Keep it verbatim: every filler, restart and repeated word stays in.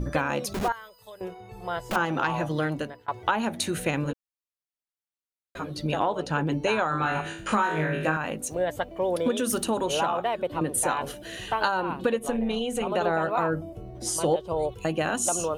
guides. Time I have learned that I have two families come to me all the time, and they are my primary guides, which was a total shock in itself. Um, but it's amazing that our, our soul, I guess,